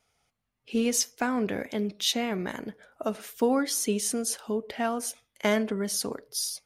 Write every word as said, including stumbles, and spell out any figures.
He is founder and chairman of Four Seasons Hotels and Resorts.